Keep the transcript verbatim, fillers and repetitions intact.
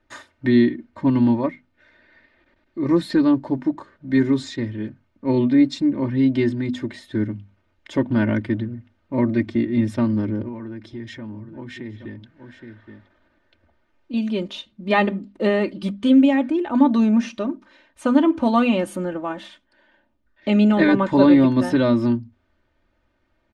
bir konumu var. Rusya'dan kopuk bir Rus şehri olduğu için orayı gezmeyi çok istiyorum. Çok merak ediyorum. Oradaki insanları, oradaki yaşamı, o şehri. İlginç. Yani e, gittiğim bir yer değil ama duymuştum. Sanırım Polonya'ya sınırı var. Emin Evet, olmamakla Polonya birlikte. olması lazım.